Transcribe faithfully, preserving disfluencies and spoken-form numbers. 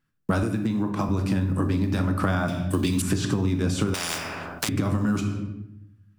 Rather than being Republican or being a Democrat or being fiscally this or that, the government